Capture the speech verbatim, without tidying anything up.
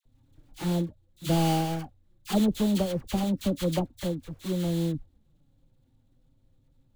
and the anything that is counterproductive to human